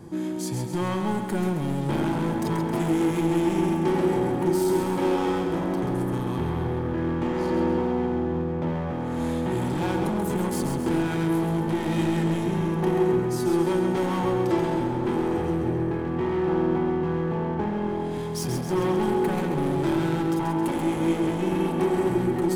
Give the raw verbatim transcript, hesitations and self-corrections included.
Se no caminhar tranquilo, pensando et la confiance en ta fidélité sera notre c'est dans le caminhar tranquilo que